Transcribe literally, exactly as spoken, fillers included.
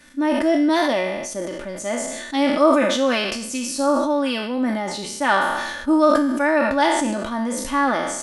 "My good mother," said the princess, "I am overjoyed to see so holy a woman as yourself, who will confer a blessing upon this palace.